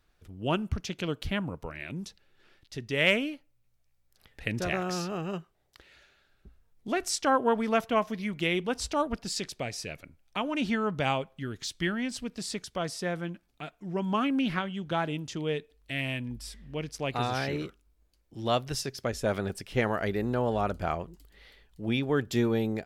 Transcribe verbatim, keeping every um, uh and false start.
with one particular camera brand. Today, Pentax. Ta-da. Let's start where we left off with you, Gabe. Let's start with the six by seven. I want to hear about your experience with the six by seven. Uh, remind me how you got into it and what it's like as a shooter. I love the six by seven. It's a camera I didn't know a lot about. We were doing